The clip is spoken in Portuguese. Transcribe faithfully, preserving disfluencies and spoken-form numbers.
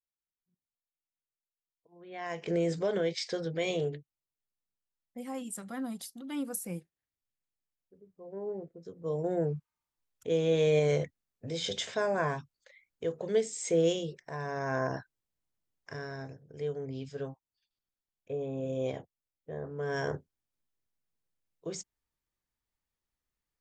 Oi, Agnes, boa noite, tudo bem? Oi, Raíssa, boa noite. Tudo bem, e você? Tudo bom, tudo bom. É, deixa eu te falar, eu comecei a, a ler um livro, é, chama O